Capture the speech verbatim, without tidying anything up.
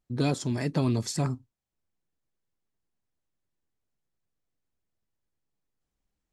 ده سمعتها ونفسها.